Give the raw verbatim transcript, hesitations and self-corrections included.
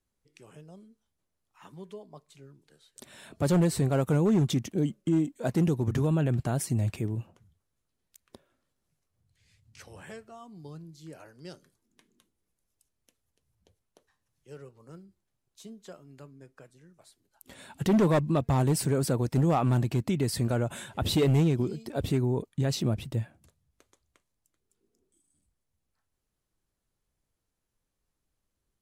교회는 아무도 막지를 못했어요. 바로 내 생각으로 그런 오용지 이 아텐도고 누가 말하면 다 쓰는 개부. 교회가 뭔지 알면 여러분은 진짜 응답 몇 가지를 받습니다. 아텐도가 말에 소리하고 아텐도가 아만게 띠대 생각으로 앞시 내고 앞시고 야심합시다.